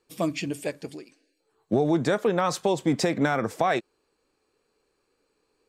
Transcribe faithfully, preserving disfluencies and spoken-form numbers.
function effectively. Well, we're definitely not supposed to be taken out of the fight.